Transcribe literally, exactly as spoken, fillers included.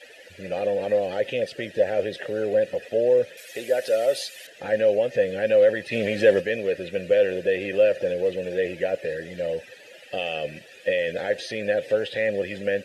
You know, I don't, I don't, I can't speak to how his career went before he got to us. I know one thing. I know every team he's ever been with has been better the day he left than it was when the day he got there. You know, um, and I've seen that firsthand. What he's meant